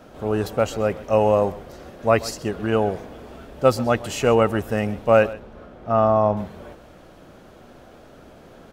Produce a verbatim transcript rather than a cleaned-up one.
Really, especially like Oa likes to get real, doesn't like to show everything, but um,